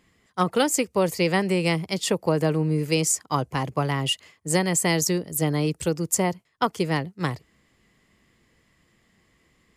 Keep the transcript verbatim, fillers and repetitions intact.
A Klasszik Portré vendége egy sokoldalú művész, Alpár Balázs, zeneszerző, zenei producer, akivel már